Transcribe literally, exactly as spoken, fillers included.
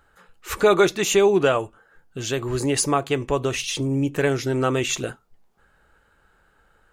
W kogoś ty się udał, rzekł z niesmakiem po dość mitrężnym namyśle.